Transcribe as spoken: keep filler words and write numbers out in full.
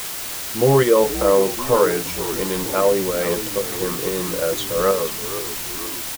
Muriel found courage in an alleyway and took him in as her own.